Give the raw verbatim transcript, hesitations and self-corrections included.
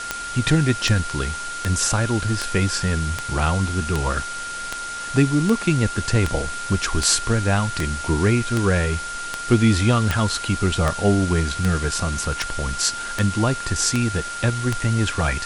He turned it gently and sidled his face in round the door. They were looking at the table, which was spread out in great array, for these young housekeepers are always nervous on such points, and like to see that everything is right,